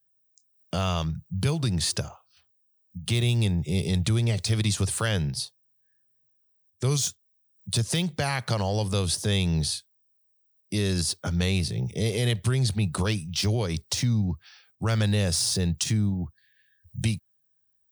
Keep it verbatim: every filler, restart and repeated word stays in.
um, building stuff, getting and, and doing activities with friends. Those, to think back on all of those things is amazing. And it brings me great joy to reminisce and to be